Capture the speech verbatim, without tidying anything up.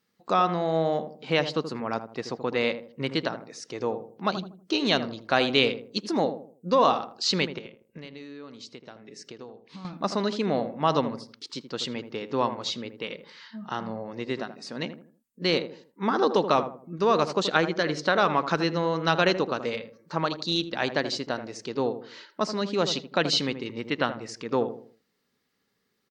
僕はあの部屋一つもらってそこで寝てたんですけど、まあ、一軒家のにかいでいつもドア閉めて寝るようにしてたんですけど、まあ、その日も窓もきちっと閉めてドアも閉めてあの寝てたんですよね。で窓とかドアが少し開いてたりしたら、まあ、風の流れとかでたまにキーって開いたりしてたんですけど、まあ、その日はしっかり閉めて寝てたんですけど、